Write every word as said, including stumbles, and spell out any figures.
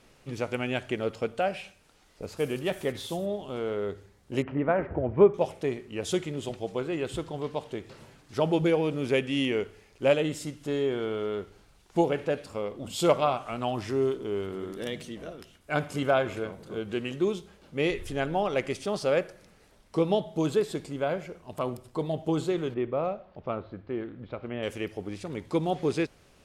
d'une certaine manière, qui est notre tâche, ça serait de dire quels sont euh, les clivages qu'on veut porter. Il y a ceux qui nous sont proposés, il y a ceux qu'on veut porter. Jean Bobéro nous a dit euh, la laïcité euh, pourrait être euh, ou sera un enjeu... Euh, un clivage. Un clivage euh, deux mille douze. Mais finalement, la question, ça va être comment poser ce clivage, enfin, ou comment poser le débat, enfin, c'était, d'une certaine manière, il a fait des propositions, mais comment poser